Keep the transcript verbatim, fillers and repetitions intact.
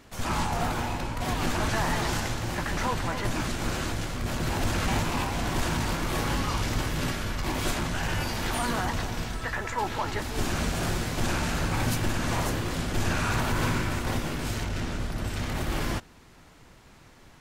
The control point is... Alert. The control point is...